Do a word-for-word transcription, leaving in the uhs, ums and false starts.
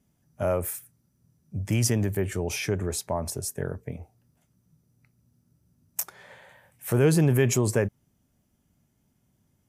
of these individuals should respond to this therapy. For those individuals that